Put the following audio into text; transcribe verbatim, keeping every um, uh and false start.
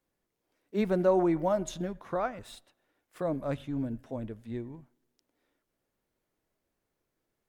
even though we once knew Christ from a human point of view.